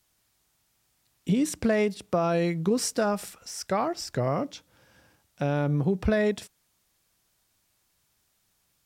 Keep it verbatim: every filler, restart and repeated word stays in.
He's played by Gustav Skarsgård, um, who played